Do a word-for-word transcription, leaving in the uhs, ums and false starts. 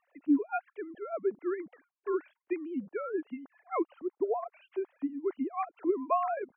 If you ask him to have a drink, first thing he does, he outs with the watch to see what he ought to imbibe.